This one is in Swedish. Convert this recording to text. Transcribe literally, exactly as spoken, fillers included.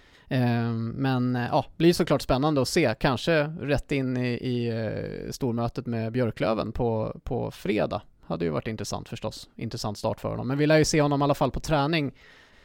Eh, men ja, blir såklart spännande att se. Kanske rätt in i, i eh, stormötet med Björklöven på, på fredag. Hade ju varit intressant förstås. Intressant start för honom. Men vi lär ju se honom i alla fall på träning